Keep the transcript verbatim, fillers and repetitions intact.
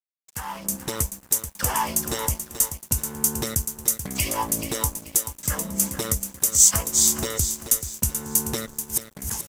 drei, vier, fünf, sechs.